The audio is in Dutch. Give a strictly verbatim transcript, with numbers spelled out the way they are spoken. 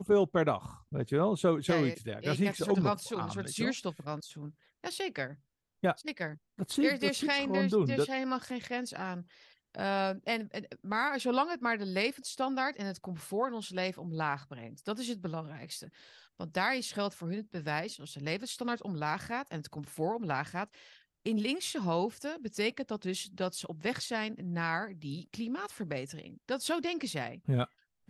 zoveel per dag, weet je wel? Zo, zoiets ja, dergelijks. Een soort rantsoen, aan, een soort zuurstofrantsoen. Jazeker. Ja, zeker. Dat zie, er, dat er, zie geen, er, doen. er is dat... helemaal geen grens aan. Uh, en, en, maar zolang het maar de levensstandaard en het comfort in ons leven omlaag brengt. Dat is het belangrijkste. Want daarin schuilt voor hun het bewijs. Als de levensstandaard omlaag gaat en het comfort omlaag gaat. In linkse hoofden betekent dat dus dat ze op weg zijn naar die klimaatverbetering. Dat, zo denken zij. Ja.